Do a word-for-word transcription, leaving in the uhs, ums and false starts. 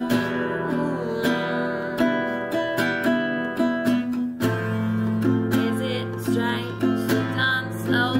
Is it strange to dance alone?